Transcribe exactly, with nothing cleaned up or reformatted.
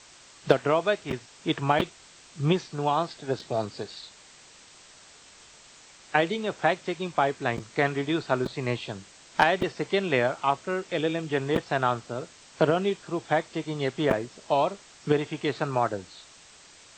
The drawback is it might miss nuanced responses. Adding a fact-checking pipeline can reduce hallucination. Add a second layer after L L M generates an answer, run it through fact-checking A P Is or verification models.